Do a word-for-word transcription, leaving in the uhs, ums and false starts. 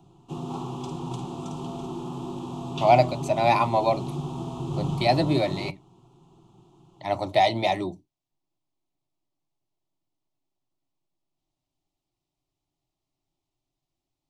وانا كنت ثانوية عامة برضه. كنت ادبي ولا ايه؟ انا كنت علمي علوم.